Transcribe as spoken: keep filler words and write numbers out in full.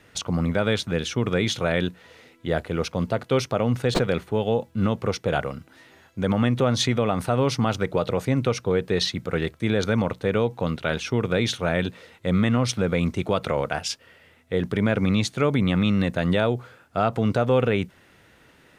las comunidades del sur de Israel y a que los contactos para un cese del fuego no prosperaron. De momento han sido lanzados más de cuatrocientos cohetes y proyectiles de mortero contra el sur de Israel en menos de veinticuatro horas. El primer ministro, Benjamin Netanyahu, ha apuntado reiteradamente